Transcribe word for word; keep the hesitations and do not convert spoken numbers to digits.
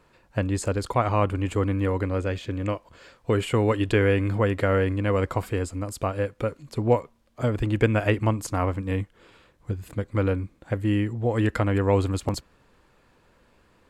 And you said it's quite hard when you join a new organisation. You're not always sure what you're doing, where you're going, you know where the coffee is, and that's about it. But so what, I think you've been there eight months now, haven't you, with Macmillan? Have you, what are your kind of your roles and responsibilities?